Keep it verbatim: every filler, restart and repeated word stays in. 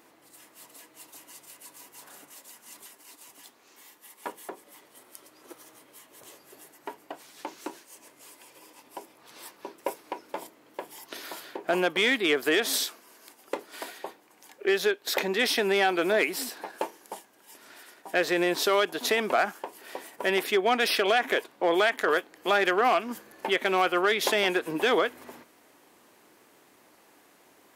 And the beauty of this is it's conditioned the underneath, as in inside the timber, and if you want to shellac it or lacquer it later on, you can either re-sand it and do it,